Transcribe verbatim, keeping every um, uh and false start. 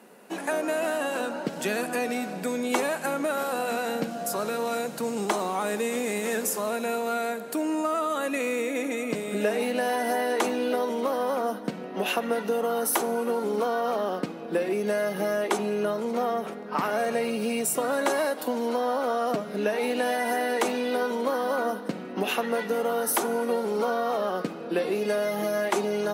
جاءني الدنيا أمان صلوات الله عليه صلوات الله عليه. لا إله إلا الله محمد رسول الله، لا إله إلا الله عليه صلاة الله. لا إله إلا الله محمد رسول الله، لا إله إلا